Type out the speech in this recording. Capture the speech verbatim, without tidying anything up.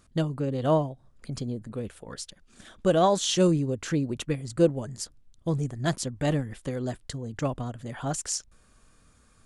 "No good at all," continued the great forester. "But I'll show you a tree which bears good ones. Only the nuts are better if they're left till they drop out of their husks."